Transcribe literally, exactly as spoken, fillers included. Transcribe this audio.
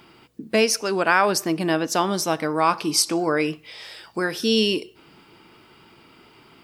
basically what I was thinking of, it's almost like a Rocky story where he